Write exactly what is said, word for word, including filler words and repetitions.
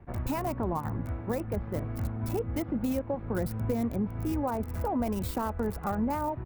Panic alarm, brake assist. Take this vehicle for a spin and see why so many shoppers are now